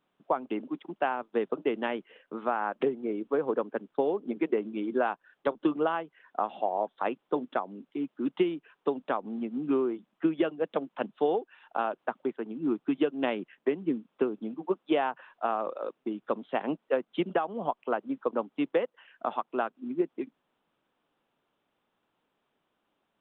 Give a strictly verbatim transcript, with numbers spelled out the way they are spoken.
quan điểm của chúng ta về vấn đề này và đề nghị với Hội đồng thành phố những cái đề nghị là trong tương lai à, họ phải tôn trọng cái cử tri, tôn trọng những người cư dân ở trong thành phố, à, đặc biệt là những người cư dân này đến những, từ những quốc gia à, bị cộng sản à, chiếm đóng, hoặc là như cộng đồng Tibet, à, hoặc là những cái